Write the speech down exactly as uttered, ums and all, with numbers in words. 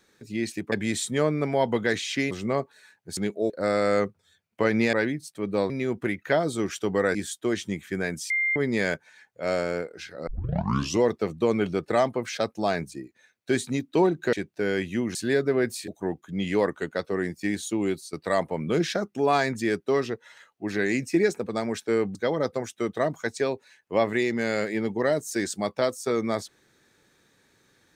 Если по объясненному обогащению должно э, по правительству должно приказу, чтобы источник финансирования э, резортов Дональда Трампа в Шотландии. То есть не только южный исследовать округ Нью-Йорка, который интересуется Трампом, но и Шотландия тоже уже интересно, потому что разговор о том, что Трамп хотел во время инаугурации смотаться на